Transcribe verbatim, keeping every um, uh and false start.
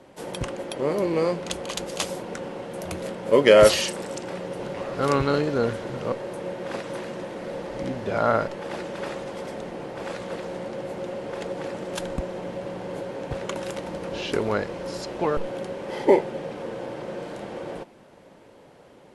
I don't know. Oh gosh. I don't know either. Oh. You died. Shit went squirt.